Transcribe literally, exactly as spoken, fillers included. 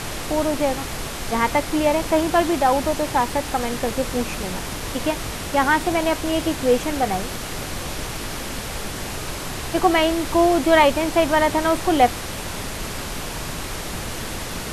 Four हो जाएगा। जहाँ तक क्लियर है? कहीं पर भी डाउट हो तो साथ साथ कमेंट करके पूछ लेना, ठीक है। यहाँ से मैंने अपनी एक इक्वेशन बनाई। देखो मैं इनको जो राइट हैंड साइड वाला था ना उसको लेफ्ट